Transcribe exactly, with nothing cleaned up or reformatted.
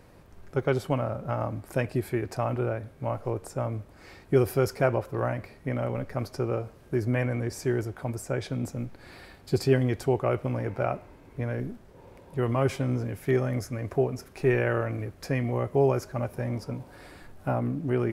Look, I just want to um, thank you for your time today, Michael. It's um, you're the first cab off the rank, you know, when it comes to the these men in these series of conversations, and just hearing you talk openly about, you know, your emotions and your feelings and the importance of care and your teamwork, all those kind of things, and um, really